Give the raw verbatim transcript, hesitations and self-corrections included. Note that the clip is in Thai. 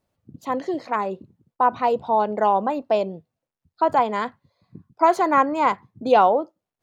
ฉันคือใครประไภพรรอไม่เป็นเข้าใจนะเพราะฉะนั้นเนี่ยเดี๋ยว